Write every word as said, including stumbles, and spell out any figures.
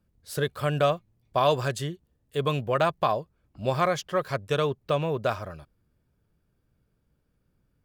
ଶ୍ରୀଖଣ୍ଡ, ପାୱ ଭାଜି ଏବଂ ବଡା ପାୱ ମହାରାଷ୍ଟ୍ର ଖାଦ୍ୟର ଉତ୍ତମ ଉଦାହରଣ ।